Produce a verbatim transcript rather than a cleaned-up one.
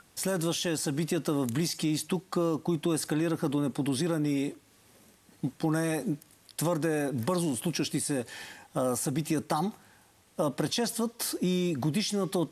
Следваше събитията в Близкия изток, които ескалираха до неподозирани, поне твърде бързо случващи се събития там. Предшестват и годишнината от